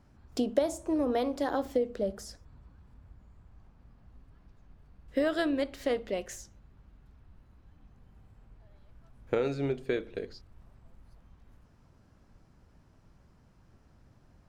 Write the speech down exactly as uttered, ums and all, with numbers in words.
Die besten Momente auf Filmplex. Höre mit Filmplex. Hören Sie mit Filmplex.